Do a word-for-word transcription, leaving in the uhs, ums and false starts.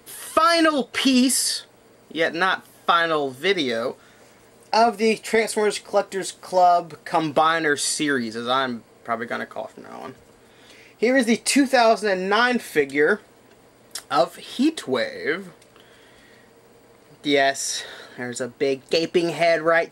final piece, yet not final video, of the Transformers Collectors Club Combiner series, as I'm probably going to call it from now on. Here is the two thousand nine figure of Heatwave. Yes, there's a big gaping head right